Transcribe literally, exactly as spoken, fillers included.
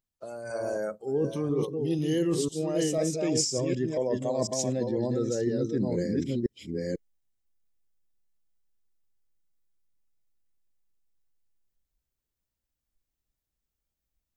É, outros mineiros com essa intenção de colocar uma piscina de ondas aí muito em breve.